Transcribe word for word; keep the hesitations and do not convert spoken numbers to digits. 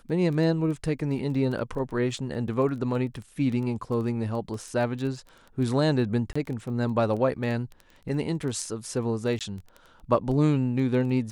Many a man would have taken the Indian appropriation and devoted the money to feeding and clothing the helpless savages whose land had been taken from them by the white man in the interests of civilization. But Balloon knew their needs